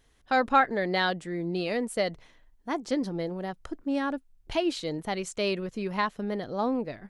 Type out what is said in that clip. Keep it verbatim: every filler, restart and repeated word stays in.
Her partner now drew near and said, "That gentleman would have put me out of patience had he stayed with you half a minute longer."